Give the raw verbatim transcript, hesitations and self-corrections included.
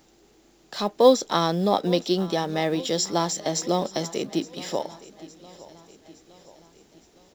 couples are not making their marriages last as long as they did before